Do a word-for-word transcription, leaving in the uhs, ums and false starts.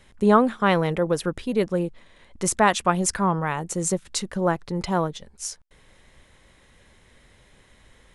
The young Highlander was repeatedly dispatched by his comrades as if to collect intelligence.